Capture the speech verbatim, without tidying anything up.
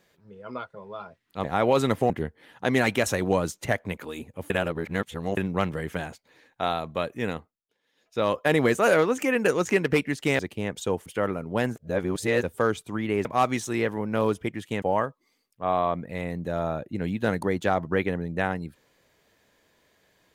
me. I'm not going to lie. Um, I wasn't a former. I mean, I guess I was technically a fit out of nerfs and didn't run very fast. Uh, but you know, so anyways, let, let's get into let's get into Patriots camp. The camp so started on Wednesday. It was the first three days. Obviously, everyone knows Patriots camp are, um, and uh, you know, you've done a great job of breaking everything down. You've